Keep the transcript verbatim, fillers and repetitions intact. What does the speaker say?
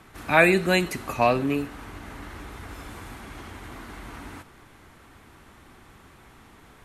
Are you going to call me?